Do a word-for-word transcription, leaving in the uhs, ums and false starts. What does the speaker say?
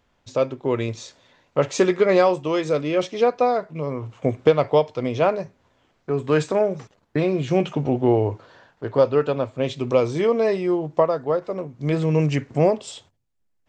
estado do Corinthians. Eu acho que se ele ganhar os dois ali, eu acho que já tá no- com o pé na Copa também já, né? Porque os dois estão bem junto com o, com o Equador tá na frente do Brasil, né? E o Paraguai tá no mesmo número de pontos.